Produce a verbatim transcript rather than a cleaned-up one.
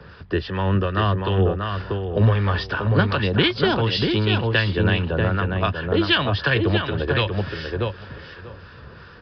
ってしまうんだなと思いました。なんかね、レジャーをしに行きたいんじゃないんだな、なんかレジャーもしたいと思ってるんだけど